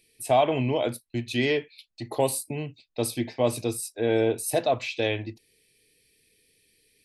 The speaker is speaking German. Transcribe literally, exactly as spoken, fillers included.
Zahlung nur als Budget die Kosten, dass wir quasi das äh, Setup stellen, die